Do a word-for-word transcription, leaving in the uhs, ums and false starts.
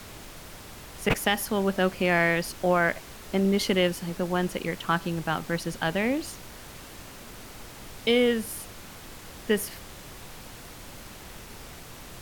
successful with O K Rs or initiatives like the ones that you're talking about versus others is this